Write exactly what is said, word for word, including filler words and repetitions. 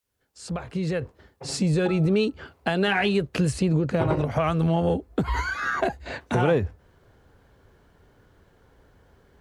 الصباح كي جات ستة ودمي انا عيطت للسيد قلت له انا نروحوا عند ماما.